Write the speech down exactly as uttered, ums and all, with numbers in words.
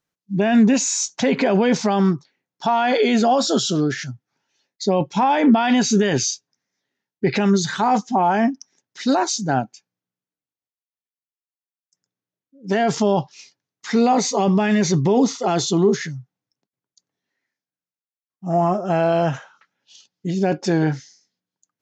then this take away from pi is also solution. So pi minus this becomes half pi plus that. Therefore, plus or minus both are solution. Or uh, is that uh,